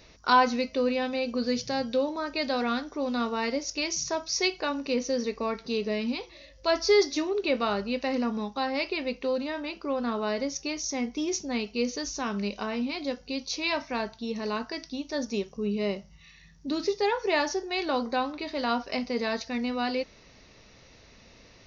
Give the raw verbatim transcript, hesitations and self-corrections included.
आज विक्टोरिया में गुज़िश्ता दो माह के दौरान कोरोना वायरस के सबसे कम केसेस रिकॉर्ड किए गए हैं। पच्चीस जून के बाद ये पहला मौका है कि विक्टोरिया में कोरोना वायरस के सैंतीस नए केसेस सामने आए हैं, जबकि छह अफराद की हलाकत की तस्दीक हुई है। दूसरी तरफ रियासत में लॉकडाउन के खिलाफ एहतजाज करने वाले